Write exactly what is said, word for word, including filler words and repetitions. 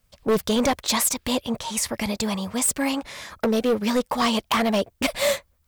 We've gained up just a bit in case we're gonna do any whispering, or maybe really quiet anime